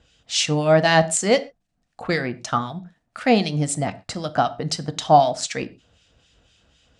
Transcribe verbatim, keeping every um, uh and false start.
"Sure that's it?" queried Tom, craning his neck to look up into the tall, straight